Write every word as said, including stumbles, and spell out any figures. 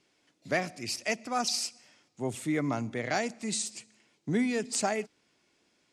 Wert ist etwas, wofür man bereit ist, Mühe, Zeit